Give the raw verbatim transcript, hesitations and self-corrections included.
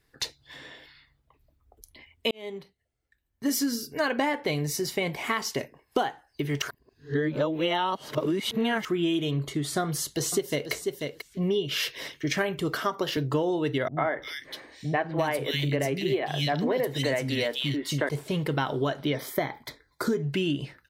And this is not a bad thing. This is fantastic. But if you're creating to some specific, specific niche, if you're trying to accomplish a goal with your art, that's why that's it's a good idea. idea. That's when it's a good idea to, to start to think about what the effect could be